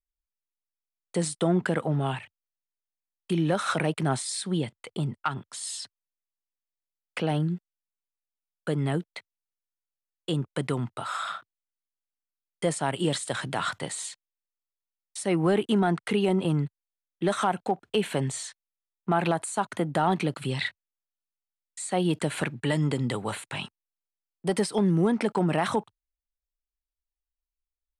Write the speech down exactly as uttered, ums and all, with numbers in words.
Dis donker om haar. Die lug ruik na sweet en angs. Klein, benoud en bedompig. Dis haar eerste gedagtes. Sy hoor iemand kreun en lig haar kop effens, maar laat sak dit dadelik weer. Sy het 'n verblindende hoofpyn. Dit is onmoontlik om regop